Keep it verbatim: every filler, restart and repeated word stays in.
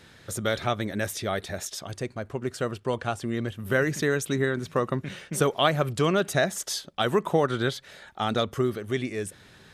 It's about having an S T I test. I take my public service broadcasting remit very seriously here in this programme. So I have done a test, I've recorded it, and I'll prove it really is